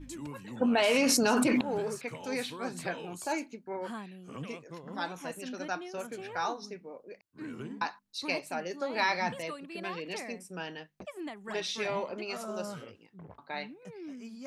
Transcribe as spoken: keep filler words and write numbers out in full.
Melis, no, tipo, o que é que tu ias fazer? Não sei, tipo, pá, não sei, tinhas que contratar pessoas para buscá-los, tipo, ah, esquece, olha, eu estou gaga até, porque imagina, este fim de semana nasceu a minha segunda sobrinha, ok?